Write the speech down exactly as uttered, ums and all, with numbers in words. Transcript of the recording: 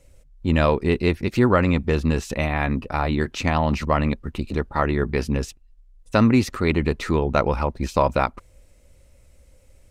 you know, if, if you're running a business and uh, you're challenged running a particular part of your business, somebody's created a tool that will help you solve that.